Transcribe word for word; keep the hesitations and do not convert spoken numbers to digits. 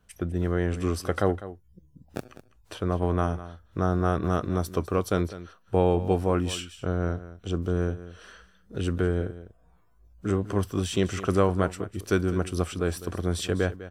Wtedy nie będziesz dużo skakał, trenował na, na, na, na, na sto procent, bo, bo wolisz, żeby, żeby, żeby po prostu to ci nie przeszkadzało w meczu i wtedy w meczu zawsze dajesz sto procent z siebie.